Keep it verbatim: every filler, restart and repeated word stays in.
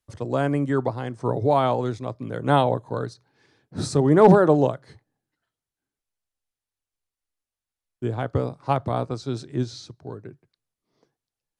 left a landing gear behind for a while. There's nothing there now, of course. So we know where to look. The hypo hypothesis is supported.